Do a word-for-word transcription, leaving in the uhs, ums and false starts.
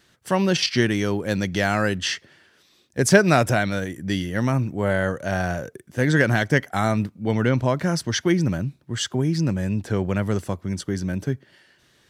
from the studio in the garage. It's hitting that time of the year, man, where uh, things are getting hectic, and when we're doing podcasts, we're squeezing them in. We're squeezing them into whenever the fuck we can squeeze them into.